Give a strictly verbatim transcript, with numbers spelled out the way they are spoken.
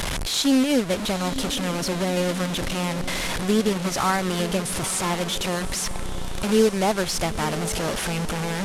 She knew that General Kitchener was away over in Japan, leading his army against the savage Turks, and he would never step out of his guilt frame for her.